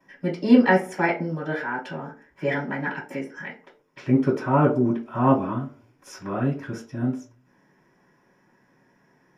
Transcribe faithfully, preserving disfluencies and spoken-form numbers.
Mit ihm als zweiten Moderator während meiner Abwesenheit. Klingt total gut, aber zwei Christians